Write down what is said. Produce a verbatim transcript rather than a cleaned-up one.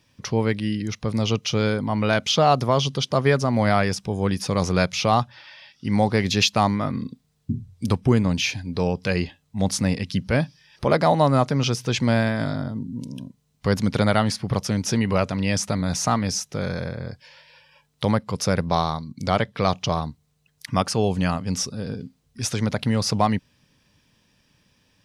człowiek i już pewne rzeczy mam lepsze, a dwa, że też ta wiedza moja jest powoli coraz lepsza i mogę gdzieś tam dopłynąć do tej mocnej ekipy. Polega ona na tym, że jesteśmy, powiedzmy, trenerami współpracującymi, bo ja tam nie jestem sam, jest Tomek Kocerba, Darek Klacza, Max Ołownia, więc jesteśmy takimi osobami,